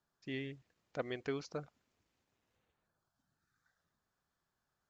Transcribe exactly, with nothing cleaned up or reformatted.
Sí, ¿también te gusta?